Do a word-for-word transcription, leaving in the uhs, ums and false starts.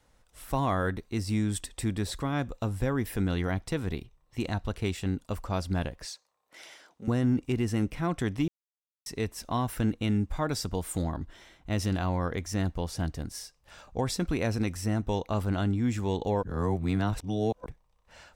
Fard is used to describe a very familiar activity, the application of cosmetics. When it is encountered these days, it's often in participle form, as in our example sentence, or simply as an example of an unusual or we must lord.